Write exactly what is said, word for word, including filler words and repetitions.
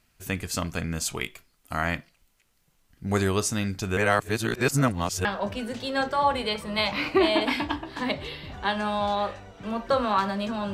think of something this week. All right? Whether you're listening to the radar visitor, this is no loss. お気づきの通りですね。えー、はい。あのー、最もあの日本